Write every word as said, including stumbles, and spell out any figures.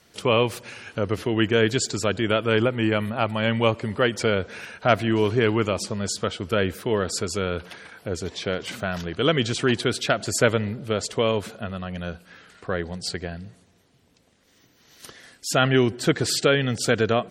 twelve. Uh, before we go, just as I do that, though, let me um, add my own welcome. Great to have you all here with us on this special day for us as a as a church family. But let me just read to us chapter seven, verse twelve, and then I'm going to pray once again. Samuel took a stone and set it up